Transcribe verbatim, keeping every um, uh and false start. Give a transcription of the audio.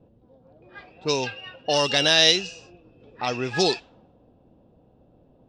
to organize a revolt